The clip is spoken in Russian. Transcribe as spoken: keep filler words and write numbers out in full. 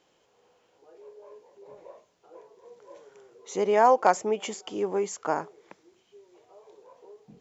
сериал космические войска